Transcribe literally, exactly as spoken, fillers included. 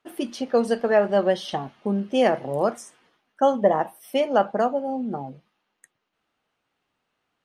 Si el fitxer que us acabeu de baixar conté errors, caldrà fer la prova del nou.